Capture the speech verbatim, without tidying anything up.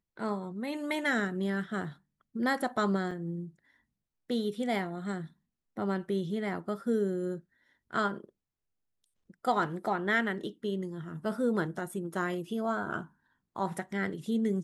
เออไม่ไม่นานเนี่ยค่ะน่าจะประมาณปีที่แล้วอะค่ะประมาณปีที่แล้วก็คือเออก่อนก่อนหน้านั้นอีกปีหนึ่งอะค่ะก็คือเหมือนตัดสินใจที่ว่าออกจากงานอีกที่หนึ่ง